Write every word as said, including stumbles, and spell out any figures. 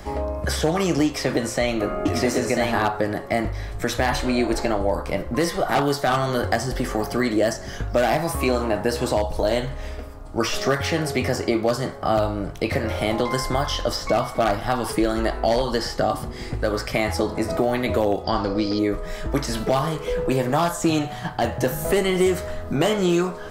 So many leaks have been saying that this is going to happen, and for Smash Wii U it's going to work. And this I was found on the S S P four three D S, but I have a feeling that this was all planned. Restrictions because it wasn't, um, it couldn't handle this much of stuff, but I have a feeling that all of this stuff that was canceled is going to go on the Wii U, which is why we have not seen a definitive menu